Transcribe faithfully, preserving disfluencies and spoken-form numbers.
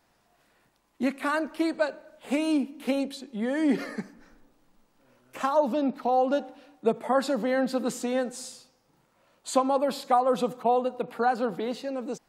You can't keep it. He keeps you. Calvin called it the perseverance of the saints. Some other scholars have called it the preservation of the saints.